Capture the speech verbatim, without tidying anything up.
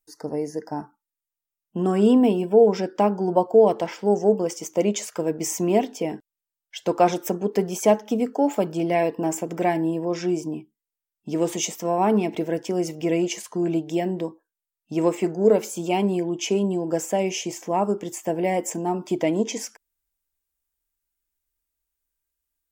русского языка. Но имя его уже так глубоко отошло в область исторического бессмертия, что кажется, будто десятки веков отделяют нас от грани его жизни. Его существование превратилось в героическую легенду, его фигура в сиянии лучей неугасающей славы представляется нам титанической.